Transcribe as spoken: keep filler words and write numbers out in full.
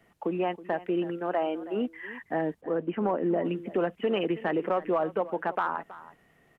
accoglienza per i minorenni, eh, diciamo l'intitolazione risale proprio al dopo Caparra.